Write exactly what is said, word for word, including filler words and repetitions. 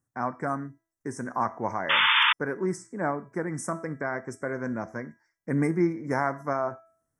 outcome is an acqui-hire. But at least, you know, getting something back is better than nothing. And maybe you have uh,